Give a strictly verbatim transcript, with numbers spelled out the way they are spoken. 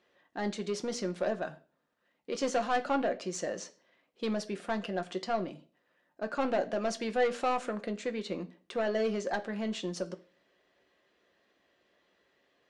and to dismiss him for ever. It is a high conduct, he says. He must be frank enough to tell me. A conduct that must be very far from contributing to allay his apprehensions of the